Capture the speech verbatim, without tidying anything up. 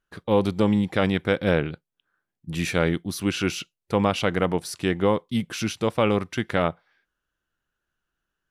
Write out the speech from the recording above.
od dominikanie kropka pe el. Dzisiaj usłyszysz Tomasza Grabowskiego i Krzysztofa Lorczyka